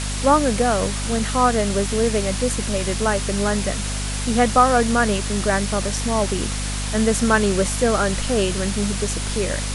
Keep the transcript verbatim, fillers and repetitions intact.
Long ago, when Hawden was living a dissipated life in London, he had borrowed money from Grandfather Smallweed, and this money was still unpaid when he had disappeared.